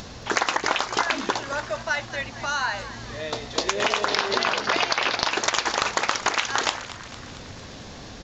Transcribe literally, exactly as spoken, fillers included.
Rocco five thirty-five. Yay, Yay.